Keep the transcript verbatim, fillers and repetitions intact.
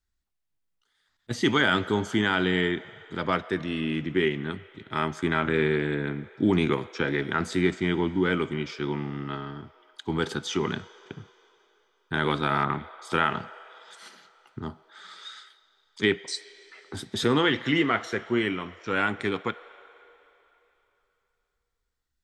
Eh sì, poi ha anche un finale la parte di, di Pain, ha un finale unico, cioè che anziché finire col duello finisce con una conversazione. Cioè, è una cosa strana, no? E s- secondo me il climax è quello, cioè anche dopo...